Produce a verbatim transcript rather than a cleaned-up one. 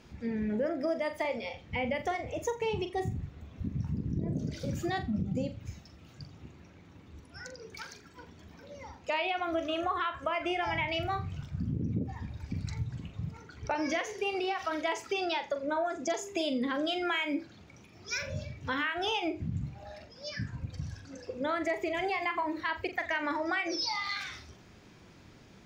Mm, don't go that side. Uh, that one, it's okay because it's not deep. Kaya manggod nimo half body ra man nimo. Pang Justin dia, pang Justin ya, tugnawas Justin, hangin man. Mahangin. No, Justin unya na kung hapit na ka mahuman.